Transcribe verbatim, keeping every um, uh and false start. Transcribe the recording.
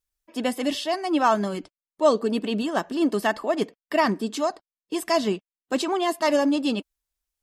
Тебя совершенно не волнует? Полку не прибила, плинтус отходит, кран течет? И скажи, почему не оставила мне денег